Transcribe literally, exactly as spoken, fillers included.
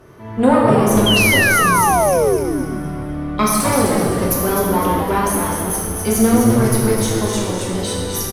Norway is our sources. Australia, with its well-watered grasslands, is known for its rich cultural traditions.